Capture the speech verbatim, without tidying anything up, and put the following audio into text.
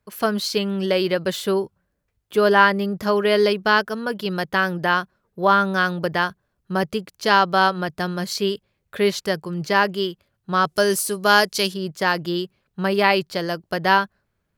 ꯍꯧꯔꯛꯐꯝꯁꯤꯡ ꯂꯩꯔꯕꯁꯨ, ꯆꯣꯂ ꯅꯤꯡꯊꯧꯔꯦꯜ ꯂꯩꯕꯥꯛ ꯑꯃꯒꯤ ꯃꯇꯥꯡꯗ ꯋꯥ ꯉꯥꯡꯕꯗ ꯃꯇꯤꯛ ꯆꯥꯕ ꯃꯇꯝ ꯑꯁꯤ ꯈ꯭ꯔꯤꯁꯇ ꯀꯨꯝꯖꯥꯒꯤ ꯃꯥꯄꯜ ꯁꯨꯕ ꯆꯍꯤꯆꯥꯒꯤ ꯃꯌꯥꯏ ꯆꯜꯂꯛꯄꯗ